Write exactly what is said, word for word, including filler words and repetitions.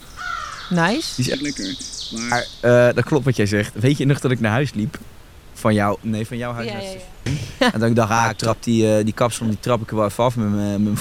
Nice. Die is echt lekker. Maar uh, dat klopt wat jij zegt. Weet je nog dat ik naar huis liep? Van jou, nee, van jouw huis. Ja, ja, ja. En dat ik dacht, ah, ik trap die, uh, die kapsel, die trap ik er wel even af met mijn